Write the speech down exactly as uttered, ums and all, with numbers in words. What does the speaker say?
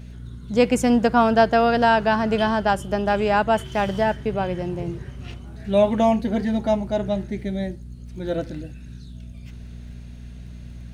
ਜੇ ਕਿਸੇ ਨੂੰ ਦਿਖਾਉਂਦਾ ਤਾਂ ਉਹ ਅਗਲਾ ਗਾਹਾਂ ਦੀ ਗਾਹਾਂ ਦੱਸ ਦਿੰਦਾ ਵੀ ਆਹ ਪਾਸੇ ਚੜ੍ਹ ਜਾ, ਆਪੇ ਵਗ ਜਾਂਦੇ ਨੇ। ਲੋਕਡਾਊਨ 'ਚ ਫਿਰ ਜਦੋਂ ਕੰਮ ਕਾਰ ਬੰਦ ਸੀ ਕਿਵੇਂ ਗੁਜ਼ਾਰਾ ਚੱਲਿਆ?